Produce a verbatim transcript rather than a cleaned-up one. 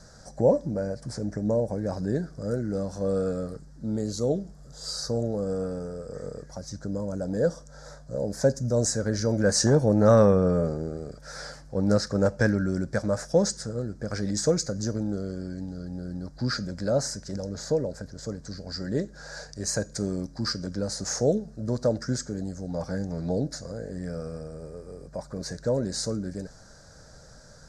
Pourquoi ? Ben, tout simplement, regardez, hein, leurs euh, maisons sont euh, pratiquement à la mer. En fait, dans ces régions glaciaires, on a, euh, on a ce qu'on appelle le, le permafrost, hein, le pergélisol, c'est-à-dire une, une, une couche de glace qui est dans le sol. En fait, le sol est toujours gelé, et cette couche de glace fond, d'autant plus que le niveau marin monte, hein, et euh, par conséquent, les sols deviennent...